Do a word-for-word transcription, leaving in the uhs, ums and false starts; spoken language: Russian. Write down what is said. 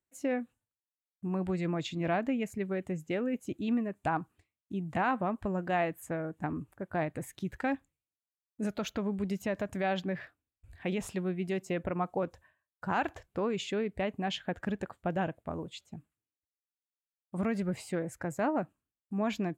Мы будем очень рады, если вы это сделаете именно там. И да, вам полагается там какая-то скидка за то, что вы будете от отвяжных. А если вы введете промокод карт, то еще и пять наших открыток в подарок получите. Вроде бы все я сказала. Можно